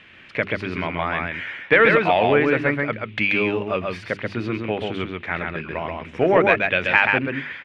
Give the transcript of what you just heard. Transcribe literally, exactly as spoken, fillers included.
skepticism online. There is always, I think, a deal of skepticism. Pollsters have kind of been wrong before. That does happen.